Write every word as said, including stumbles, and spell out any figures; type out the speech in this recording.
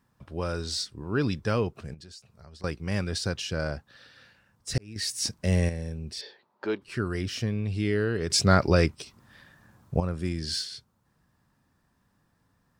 was really dope. And just, I was like, man, there's such uh, tastes and good curation here. It's not like one of these